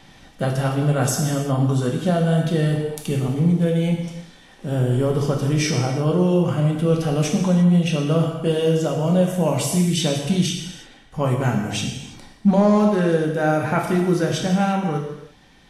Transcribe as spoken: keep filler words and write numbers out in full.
در تقویم رسمی هم نامگذاری کردن که گرامی می‌داریم یاد خاطره شهدا رو. همینطور تلاش می‌کنیم که انشالله به زبان فارسی بیش از پیش پایبند باشیم. ما در هفته گذشته هم